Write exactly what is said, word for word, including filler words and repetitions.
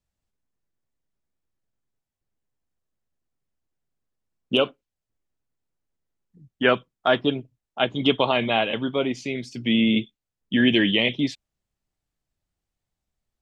Yep. Yep. I can I can get behind that. Everybody seems to be you're either Yankees